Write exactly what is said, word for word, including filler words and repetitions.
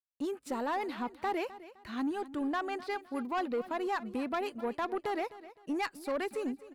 ᱤᱧ ᱪᱟᱞᱟᱣᱮᱱ ᱦᱟᱯᱛᱟ ᱨᱮ ᱛᱷᱟᱹᱱᱤᱭᱚ ᱴᱩᱨᱱᱟᱢᱮᱱᱴ ᱨᱮ ᱯᱷᱩᱴᱵᱚᱞ ᱨᱮᱯᱷᱟᱨᱤᱭᱟᱜ ᱵᱮᱵᱟᱹᱲᱤᱡ ᱜᱚᱴᱟᱵᱩᱴᱟᱹ ᱨᱮ ᱤᱧᱟᱹᱜ ᱥᱚᱨᱮᱥᱤᱧ